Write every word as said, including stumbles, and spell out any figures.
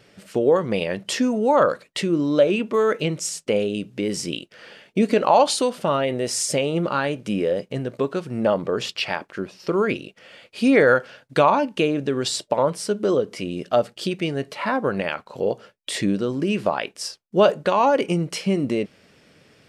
for man to work, to labor and stay busy. You can also find this same idea in the book of Numbers, chapter three. Here, God gave the responsibility of keeping the tabernacle to the Levites. What God intended